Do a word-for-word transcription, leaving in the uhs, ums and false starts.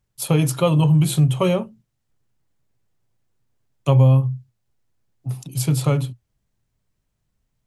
Zwar jetzt gerade noch ein bisschen teuer, aber ist jetzt halt,